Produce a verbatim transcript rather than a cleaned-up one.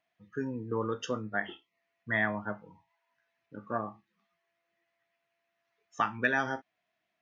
เพิ่งโดนรถชนไปแมวครับผมแล้วก็ฝังไปแล้วครับ